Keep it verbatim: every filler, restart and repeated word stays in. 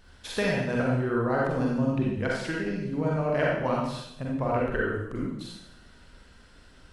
Stan, that on your arrival in London yesterday, you went out at once and bought a pair of boots.